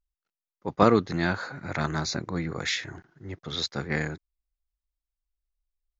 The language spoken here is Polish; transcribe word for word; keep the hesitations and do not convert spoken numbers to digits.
"Po paru dniach rana zagoiła się, nie pozostawiając